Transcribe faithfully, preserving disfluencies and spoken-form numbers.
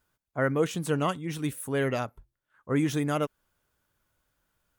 Our emotions are not usually flared up, or usually not